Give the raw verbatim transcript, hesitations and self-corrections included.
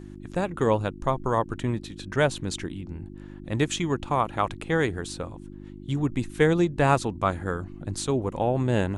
If that girl had proper opportunity to dress, Mister Eden, and if she were taught how to carry herself, you would be fairly dazzled by her, and so would all men